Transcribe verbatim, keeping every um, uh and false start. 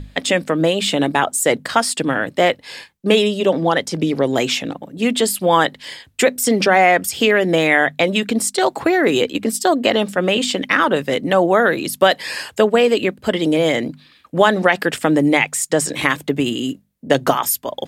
much information about said customer that maybe you don't want it to be relational. You just want drips and drabs here and there, and you can still query it. You can still get information out of it, no worries. But the way that you're putting it in, one record from the next doesn't have to be the gospel.